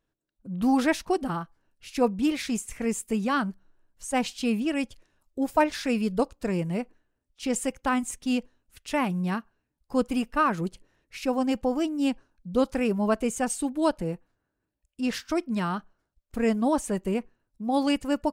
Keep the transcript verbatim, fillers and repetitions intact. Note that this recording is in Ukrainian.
Дуже шкода, що більшість християн все ще вірить у фальшиві доктрини чи сектантські вчення, котрі кажуть, що вони повинні дотримуватися суботи і щодня приносити молитви покаяння